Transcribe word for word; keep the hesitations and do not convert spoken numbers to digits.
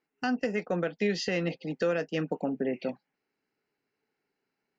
antes de convertirse en escritor a tiempo completo.